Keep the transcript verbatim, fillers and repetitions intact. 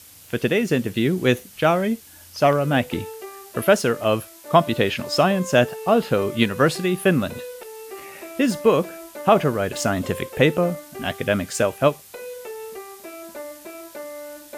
for today's interview with Jari Saaramäki, Professor of Computational Science at Aalto University, Finland. His book, How to Write a Scientific Paper, an Academic Self-Help